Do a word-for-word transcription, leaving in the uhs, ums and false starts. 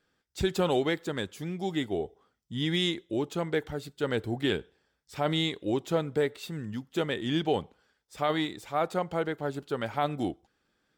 칠천오백 점의 중국이고 이 위 오천백팔십 점의 독일, 삼 위 오천백십육 점의 일본, 사 위 사천팔백팔십 점의 한국.